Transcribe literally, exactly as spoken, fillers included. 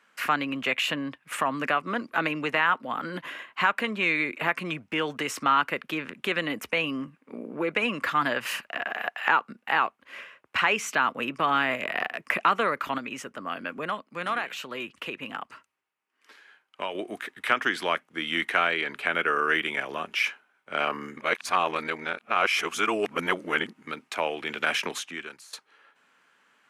funding injection from the government. I mean, without one, how can you how can you build this market? Give, given it's being we're being kind of uh, out outpaced, aren't we, by uh, other economies at the moment? We're not we're not actually keeping up. Oh, well, countries like the U K and Canada are eating our lunch. Um, told international students